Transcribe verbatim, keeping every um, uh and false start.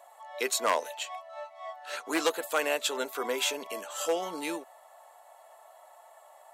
It's knowledge. We look at financial information in whole new